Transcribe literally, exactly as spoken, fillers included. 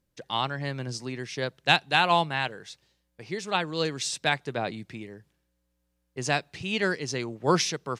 to honor him in his leadership. That, that all matters. But here's what I really respect about you, Peter, is that Peter is a worshiper